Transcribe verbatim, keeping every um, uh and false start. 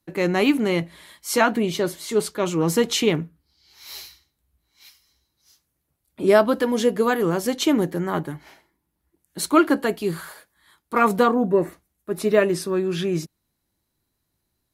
такая наивная, сяду и сейчас все скажу. А зачем? Я об этом уже говорила. А зачем это надо? Сколько таких правдорубов потеряли свою жизнь?